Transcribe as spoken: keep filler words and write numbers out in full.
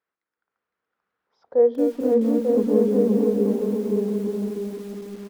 скажи прогноз погоды на неделю